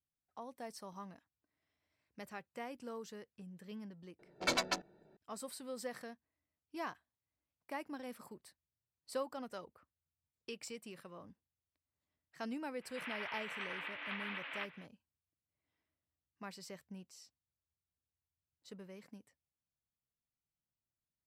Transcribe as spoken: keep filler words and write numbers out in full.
altijd zal hangen. Met haar tijdloze, indringende blik. Alsof ze wil zeggen, ja, kijk maar even goed. Zo kan het ook. Ik zit hier gewoon. Ga nu maar weer terug naar je eigen leven en neem wat tijd mee. Maar ze zegt niets. Ze beweegt niet.